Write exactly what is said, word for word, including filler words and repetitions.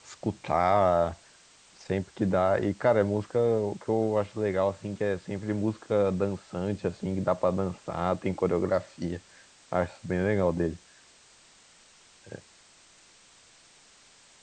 escutar sempre que dá. E, cara, é música o que eu acho legal, assim, que é sempre música dançante, assim, que dá pra dançar, tem coreografia. Acho isso bem legal dele.